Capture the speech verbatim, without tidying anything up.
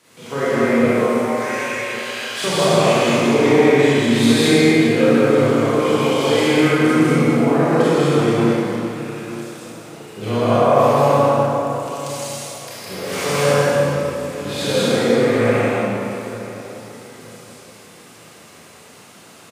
Pray in the name of God. So, Father Jesus, we enable you to be saved and know you as our personal Savior and even more intimately as our Abba Father, as our friend, as Abraham.